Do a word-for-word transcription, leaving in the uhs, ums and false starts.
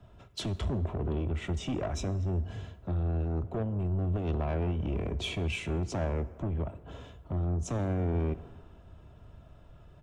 最痛苦的一个时期啊，相信呃光明的未来也确实在不远。嗯、呃，在